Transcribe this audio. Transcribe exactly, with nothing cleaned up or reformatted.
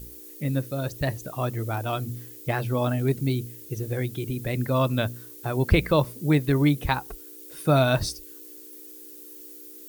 in the first test at Hyderabad. I'm Yas Rano. With me is a very giddy Ben Gardner. Uh, we'll kick off with the recap first.